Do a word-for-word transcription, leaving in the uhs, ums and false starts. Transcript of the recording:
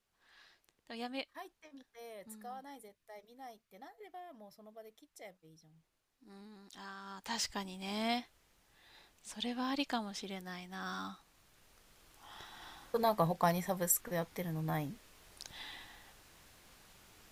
でもやめ、入ってみてうん。使わない、絶対見ないってなればもうその場で切っちゃえばいいじゃん。うん、ああ、確かにね。それはありかもしれないな。となんか他にサブスクやってるのない？